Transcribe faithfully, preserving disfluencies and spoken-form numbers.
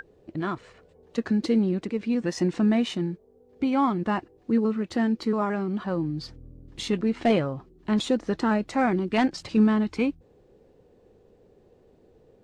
enough to continue to give you this information. Beyond that, we will return to our own homes. Should we fail, and should the tide turn against humanity,